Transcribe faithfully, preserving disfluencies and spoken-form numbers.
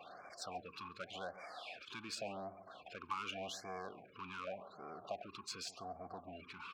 celoto tomu. Takže vtedy som tak vážne poňal takúto cestu hudobníka.